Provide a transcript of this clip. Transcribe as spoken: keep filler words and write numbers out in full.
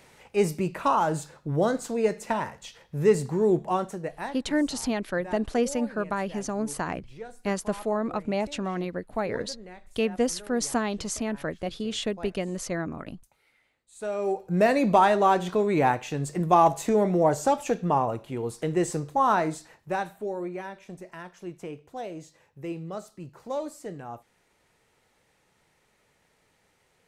is because once we attach this group onto the end, he turned to Sanford, then placing her by his own side, as the form of matrimony requires, gave this for a sign to Sanford that he should begin the ceremony. So many biological reactions involve two or more substrate molecules, and this implies that for a reaction to actually take place, they must be close enough